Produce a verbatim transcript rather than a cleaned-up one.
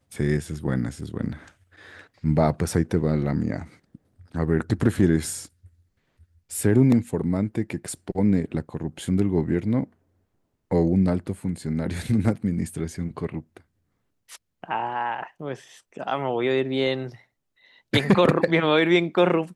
Sí, esa es buena, esa es buena. Va, pues ahí te va la mía. A ver, ¿qué prefieres? ¿Ser un informante que expone la corrupción del gobierno o un alto funcionario en una administración corrupta? Ah, pues ah, me voy a ir bien, bien corrupto, me voy a ir bien corrupto.